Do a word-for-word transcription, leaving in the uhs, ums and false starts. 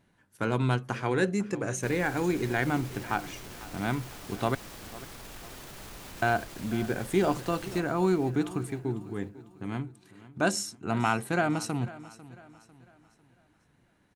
فلما التحولات دي تبقى سريعة قوي اللعيبة ما بتلحقش. تمام. وطبعا بيبقى فيه اخطاء كتير قوي وبيدخل فيكوا جوان. تمام. بس لما على الفرقة مثلا